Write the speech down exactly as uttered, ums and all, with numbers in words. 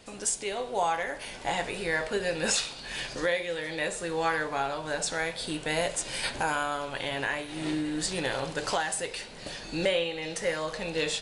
From distilled water, I have it here. I put it in this regular Nestle water bottle. That's where I keep it. Um, and I use, you know, the classic mane and tail conditioner.